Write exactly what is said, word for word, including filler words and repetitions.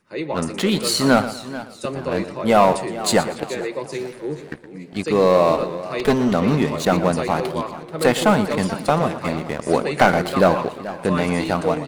嗯，这一期呢，要讲一个跟能源相关的话题。在上一篇的番外篇里边，我大概提到过跟能源相关。